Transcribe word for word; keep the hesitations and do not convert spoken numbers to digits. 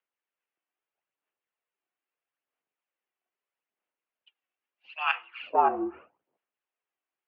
Five. Five.